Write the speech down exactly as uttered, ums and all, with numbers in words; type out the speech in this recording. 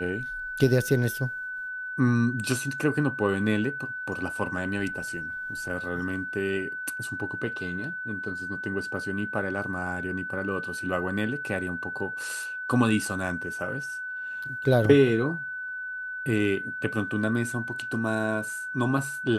Ok. ¿Qué días tienes tú? Mm, yo sí creo que no puedo en L por, por la forma de mi habitación. O sea, realmente es un poco pequeña, entonces no tengo espacio ni para el armario ni para lo otro. Si lo hago en L, quedaría un poco como disonante, ¿sabes? Claro. Pero eh, de pronto una mesa un poquito más, no más